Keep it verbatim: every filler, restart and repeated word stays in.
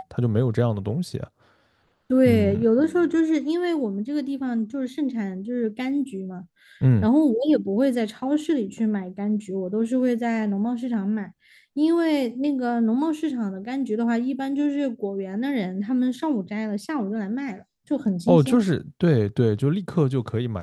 它就没有这样的东西啊。对，嗯有的时候就是因为我们这个地方就是盛产就是柑橘嘛，嗯然后我也不会在超市里去买柑橘，我都是会在农贸市场买，因为那个农贸市场的柑橘的话，一般就是果园的人他们上午摘了，下午就来卖了，就很新哦，就鲜。是对对，就立刻就可以买